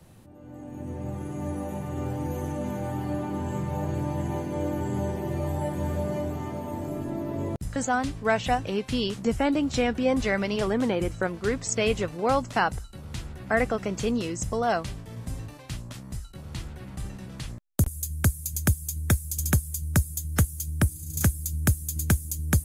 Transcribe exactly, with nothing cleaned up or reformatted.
Kazan, Russia, A P, defending champion Germany eliminated from group stage of World Cup. Article continues below.